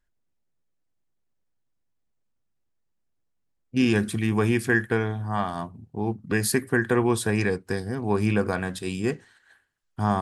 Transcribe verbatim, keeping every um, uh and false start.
जी actually वही filter, हाँ वो बेसिक फिल्टर वो सही रहते हैं, वही लगाना चाहिए। हाँ